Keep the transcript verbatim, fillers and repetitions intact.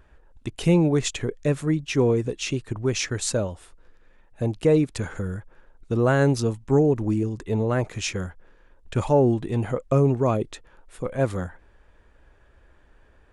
The King wished her every joy that she could wish herself, and gave to her the lands of Broadweald in Lancashire, to hold in her own right for ever.